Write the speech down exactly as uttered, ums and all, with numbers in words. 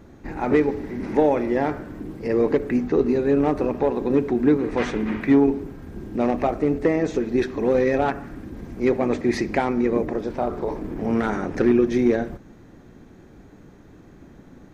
Avevo voglia e avevo capito di avere un altro rapporto con il pubblico che fosse più da una parte intenso, il disco lo era. Io quando scrissi Cambi avevo progettato una trilogia